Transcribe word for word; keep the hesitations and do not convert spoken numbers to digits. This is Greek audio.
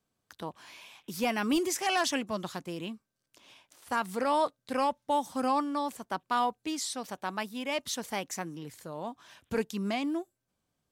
Για να μην της χαλάσω λοιπόν το χατήρι, θα βρω τρόπο, χρόνο, θα τα πάω πίσω, θα τα μαγειρέψω, θα εξαντληθώ, προκειμένου